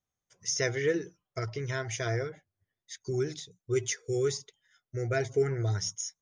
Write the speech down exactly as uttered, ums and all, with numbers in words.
Several Buckinghamshire schools which host mobile phone masts.